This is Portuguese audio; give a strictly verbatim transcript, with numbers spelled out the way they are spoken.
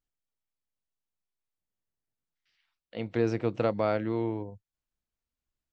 A empresa que eu trabalho